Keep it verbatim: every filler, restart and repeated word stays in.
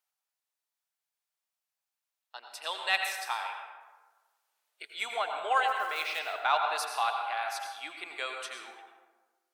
Until next time, if you want more information about this podcast, you can go to